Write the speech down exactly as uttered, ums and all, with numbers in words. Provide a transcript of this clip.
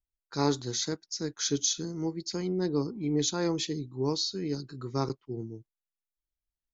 Każdy szepce, krzyczy, mówi co innego i mieszają się ich głosy, jak gwar tłumu.